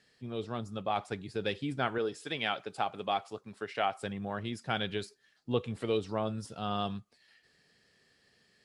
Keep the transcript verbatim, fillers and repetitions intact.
those runs in the box, like you said, that he's not really sitting out at the top of the box looking for shots anymore. He's kind of just looking for those runs. Um,